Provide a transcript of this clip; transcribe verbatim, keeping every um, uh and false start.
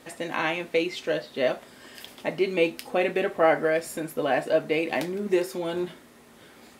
An eye and face stress gel. I did make quite a bit of progress since the last update. I knew this one